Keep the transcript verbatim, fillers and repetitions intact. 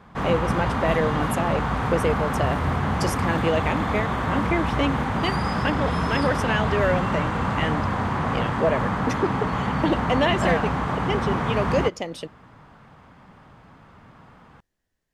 It was much better once I was able to just kind of be like, I don't care. I don't care what you think. Yeah, my, my horse and I will do our own thing. And, you know, whatever. And then I started to pay attention, you know, good attention.